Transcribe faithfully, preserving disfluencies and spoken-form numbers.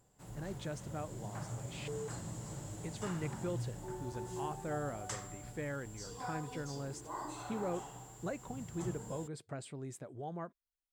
and I just about lost my shit. It's from Nick Bilton, who's an author, a Vanity Fair and New York Times journalist. He wrote, Litecoin tweeted a bogus press release that Walmart